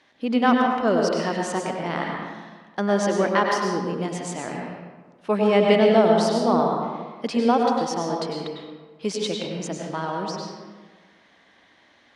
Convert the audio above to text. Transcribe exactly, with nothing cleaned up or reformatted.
He did not propose to have a second man, unless it were absolutely necessary, for he had been alone so long that he loved the solitude, his chickens and flowers.